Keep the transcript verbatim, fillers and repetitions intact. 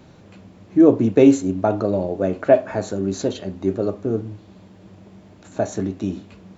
he will be based in Bangalore where Grab has a research and development facility